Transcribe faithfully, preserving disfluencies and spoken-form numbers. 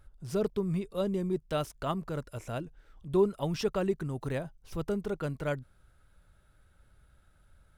जर तुम्ही अनियमित तास काम करत असाल, दोन अंशकालिक नोकऱ्या, स्वतंत्र कंत्राट